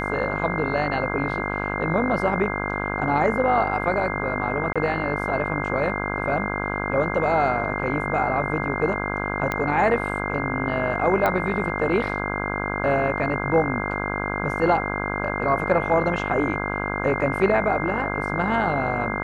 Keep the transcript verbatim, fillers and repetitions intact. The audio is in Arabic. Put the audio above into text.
الحمد لله يعني على كل شيء. المهم يا صاحبي انا عايز بقى افاجئك بمعلومه كده يعني لسه عارفها من شويه، انت فاهم؟ لو انت بقى كيف بقى العاب فيديو كده هتكون عارف ان اول لعبه فيديو في التاريخ آه كانت بونج. بس لا على فكره الحوار ده مش حقيقي، آه كان في لعبه قبلها اسمها